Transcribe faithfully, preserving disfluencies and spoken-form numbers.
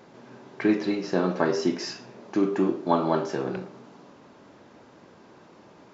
three three seven five six two two one one seven